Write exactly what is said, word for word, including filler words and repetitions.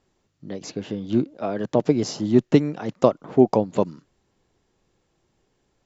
Next question. You uh the topic is you think I thought who confirm.